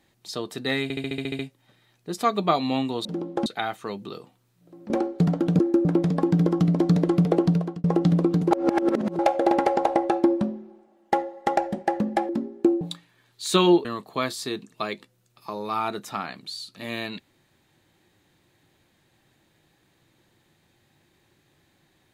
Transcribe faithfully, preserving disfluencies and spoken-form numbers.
So today, let's talk about Mongo's Afro Blue. So, been requested like a lot of times, and